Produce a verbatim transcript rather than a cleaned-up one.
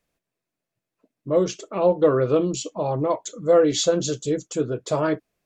Most algorithms are not very sensitive to the type